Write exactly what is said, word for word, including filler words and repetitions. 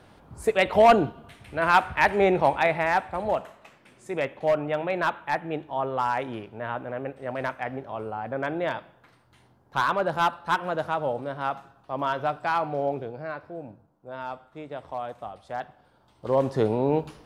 สิบเอ็ดคนนะครับแอดมินของ ไอ แฮป ทั้งหมดสิบเอ็ดคนยังไม่นับแอดมินออนไลน์อีกนะครับดังนั้นยังไม่นับแอดมินออนไลน์ดังนั้นเนี่ยถามมาเถอะครับทักมาเถอะครับผมนะครับประมาณสักเก้าโมงถึงห้าทุ่มนะครับที่จะคอยตอบแชทรวมถึง